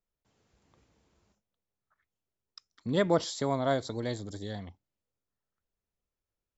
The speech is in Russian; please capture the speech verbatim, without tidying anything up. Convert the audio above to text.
Мне больше всего нравится гулять с друзьями.